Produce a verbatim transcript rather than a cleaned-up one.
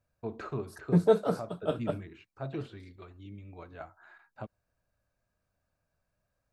有特特色，它本地的美食，它就是一个移民国家。